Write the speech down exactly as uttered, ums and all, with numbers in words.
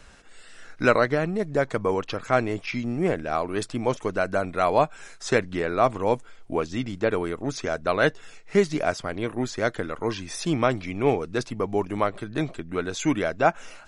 لە ڕاگەیانێکدا کە بە وەرچەرخانێکی نوێ لە ئاڵوێستی مۆسکۆدا دانراوە، سێرگێ لاڤرۆڤ وەزیری دەرەوەی رووسیا دەڵێت هێزی ئاسمانی رووسیا کە لە ڕۆژی سی مانگی نۆ دەستی بە بۆردومانکردن کردووە لە سووریادا